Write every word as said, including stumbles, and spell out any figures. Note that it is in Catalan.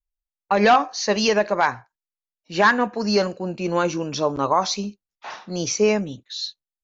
Allò s'havia d'acabar: ja no podien continuar junts el negoci, ni ser amics.